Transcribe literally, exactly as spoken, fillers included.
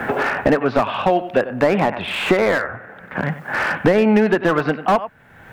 And it was a hope that they had to share. Okay? They knew that there was an up